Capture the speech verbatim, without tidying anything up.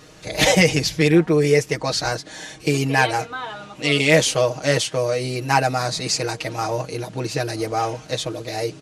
espíritu y estas cosas y nada. Y eso, eso, y nada más, y se la ha quemado y la policía la ha llevado, eso es lo que hay.